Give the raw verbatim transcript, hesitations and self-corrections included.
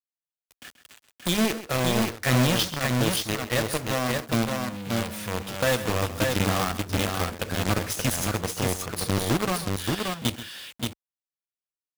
И, конечно, после этого в Китае была введена такая марксистско-цензура, и